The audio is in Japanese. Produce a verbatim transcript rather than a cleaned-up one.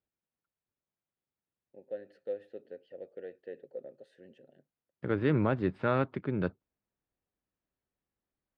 お金使う人ってキャバクラ行ったりとかなんかするんじゃない？だから全部マジで繋がってくんだ。